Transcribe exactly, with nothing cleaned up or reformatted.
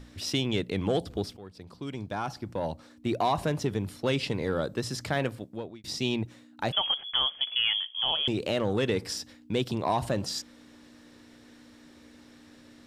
seeing it in multiple sports, including basketball, the offensive inflation era. This is kind of what we've seen. I think the analytics making offense